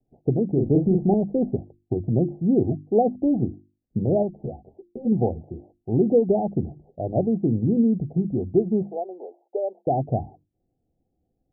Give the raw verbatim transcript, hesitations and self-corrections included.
to make your business more efficient, which makes you less busy. Mail checks, invoices, legal documents, and everything you need to keep your business running with Stamps dot com.